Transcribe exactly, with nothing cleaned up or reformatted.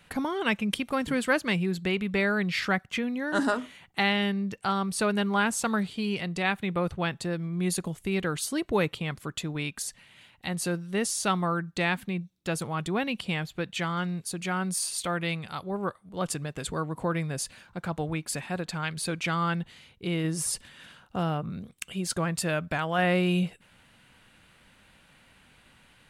Come on, I can keep going through his resume. He was Baby Bear in Shrek Junior Uh-huh. And um, so, and then last summer, he and Daphne both went to musical theater sleepaway camp for two weeks. And so this summer, Daphne doesn't want to do any camps, but John, so John's starting, uh, we're, let's admit this, we're recording this a couple weeks ahead of time. So John is, um, he's going to ballet.